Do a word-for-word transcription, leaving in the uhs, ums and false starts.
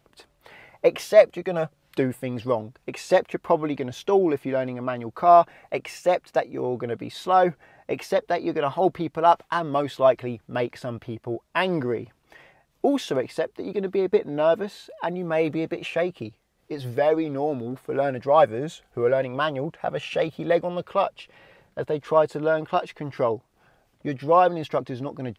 Accept you're going to do things wrong. Accept you're probably going to stall if you're learning a manual car. Accept that you're going to be slow. Accept that you're going to hold people up and most likely make some people angry. Also accept that you're going to be a bit nervous and you may be a bit shaky. It's very normal for learner drivers who are learning manual to have a shaky leg on the clutch as they try to learn clutch control. Your driving instructor is not going to